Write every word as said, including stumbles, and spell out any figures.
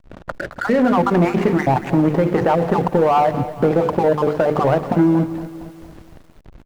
This is an elimination reaction. We take this alkyl chloride, beta chlorocyclohexanone,